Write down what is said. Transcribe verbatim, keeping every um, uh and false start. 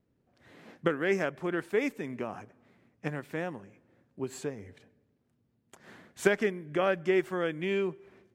But Rahab put her faith in God, and her family was saved. Second, God gave her a new